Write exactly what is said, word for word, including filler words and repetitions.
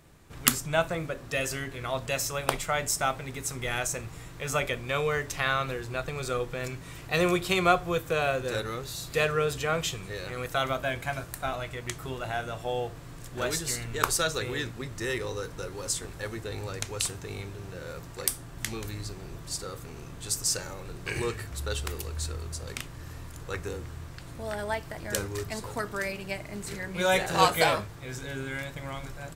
was nothing but desert and all desolate. We tried stopping to get some gas, and it was like a nowhere town. There's nothing was open. And then we came up with uh, the Dead Rose. Dead Rose Junction. Yeah. And we thought about that and kind of thought like it'd be cool to have the whole yeah, western. We just, yeah. Besides, like theme. we we dig all that that western, everything like western themed and uh, like movies and stuff, and just the sound and the look, especially the look. So it's like like the. Well, I like that you're Deadwood, incorporating so. it into your music. We like to look good. Is, is there anything wrong with that?